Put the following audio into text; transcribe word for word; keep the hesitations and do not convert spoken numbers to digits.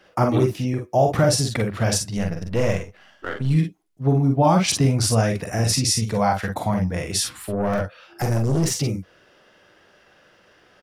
I'm with you. All press is good press at the end of the day. Right. You when we watch things like the S E C go after Coinbase for and then listing